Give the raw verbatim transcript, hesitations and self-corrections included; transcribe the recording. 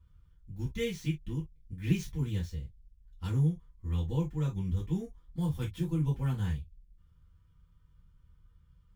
গোটেই ছীটটোত গ্ৰীজ পৰি আছে আৰু ৰবৰ পোৰা গোন্ধটো মই সহ্য কৰিব পৰা নাই।